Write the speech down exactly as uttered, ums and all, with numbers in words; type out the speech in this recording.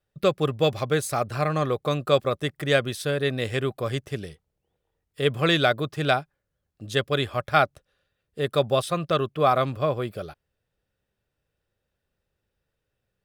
ଅଭୂତପୂର୍ବ ଭାବେ ସାଧାରଣ ଲୋକଙ୍କ ପ୍ରତିକ୍ରିୟା ବିଷୟରେ ନେହେରୁ କହିଥିଲେ, ଏଭଳି ଲାଗୁଥିଲା ଯେପରି ହଠାତ୍ ଏକ ବସନ୍ତ ଋତୁ ଆରମ୍ଭ ହୋଇଗଲା ।